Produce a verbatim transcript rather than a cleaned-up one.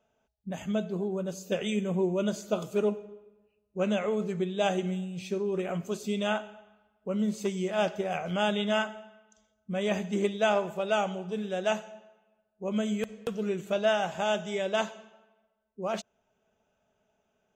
نحمده ونستعينه ونستغفره ونعوذ بالله من شرور أنفسنا ومن سيئات أعمالنا، من يهده الله فلا مضل له ومن يضلل فلا هادي له، وأشهد